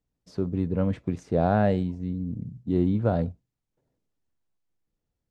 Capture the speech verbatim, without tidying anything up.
sobre dramas policiais e, e aí vai.